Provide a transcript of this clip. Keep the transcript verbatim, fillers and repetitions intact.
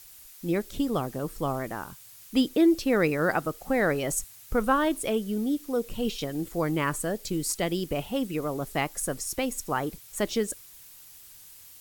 near Key Largo, Florida. The interior of Aquarius provides a unique location for NASA to study behavioral effects of spaceflight, such as